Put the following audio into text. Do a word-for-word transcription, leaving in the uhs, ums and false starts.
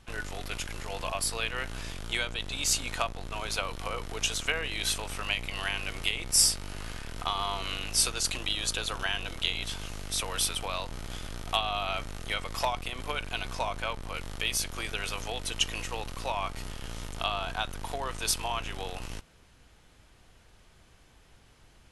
voltage controlled oscillator, you have a D C coupled noise output, which is very useful for making random gates. Um, so this can be used as a random gate source as well. Uh, you have a clock input and a clock output. Basically, there's a voltage controlled clock uh, at the core of this module